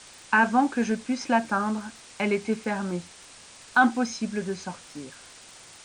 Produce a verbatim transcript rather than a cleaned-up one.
Avant que je pusse l'atteindre, elle était fermée. Impossible de sortir.